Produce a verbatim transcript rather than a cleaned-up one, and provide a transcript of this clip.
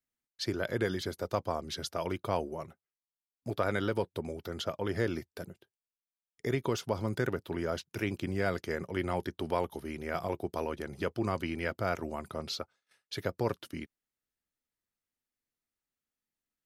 sillä edellisestä tapaamisesta oli kauan, mutta hänen levottomuutensa oli hellittänyt. Erikoisvahvan tervetuliaisdrinkin jälkeen oli nautittu valkoviiniä alkupalojen ja punaviiniä pääruuan kanssa sekä portviiniä.